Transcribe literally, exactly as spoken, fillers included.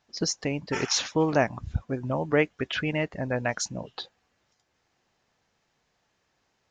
sustained to its full length, with no break between it and the next note.